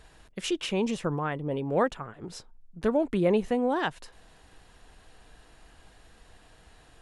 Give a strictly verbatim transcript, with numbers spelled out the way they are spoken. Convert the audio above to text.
If she changes her mind many more times, there won't be anything left.